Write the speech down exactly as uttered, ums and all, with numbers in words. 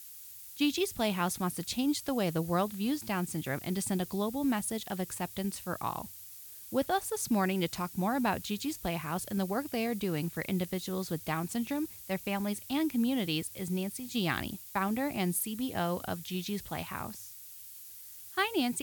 Gigi's Playhouse wants to change the way the world views Down syndrome and to send a global message of acceptance for all. With us this morning to talk more about Gigi's Playhouse and the work they are doing for individuals with Down syndrome, their families, and communities is Nancy Gianni, founder and C B O of Gigi's Playhouse. Hi, Nancy.